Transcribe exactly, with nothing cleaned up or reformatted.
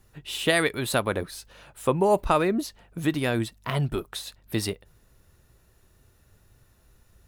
Share it with someone else. For more poems, videos and books, visit